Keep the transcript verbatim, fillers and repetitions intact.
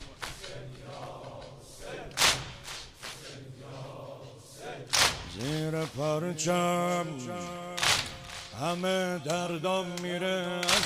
زیر پرچم همه دردم میره.